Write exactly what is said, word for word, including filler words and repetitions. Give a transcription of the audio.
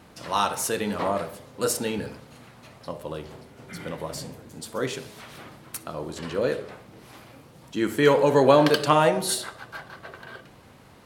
A lot of sitting, a lot of listening, and hopefully it's been a blessing, inspiration. I always enjoy it. Do you feel overwhelmed at times?